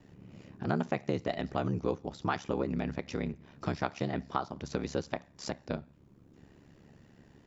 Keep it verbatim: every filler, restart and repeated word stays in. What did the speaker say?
Another factor is that employment growth was much lower in manufacturing, construction and parts of the services sector.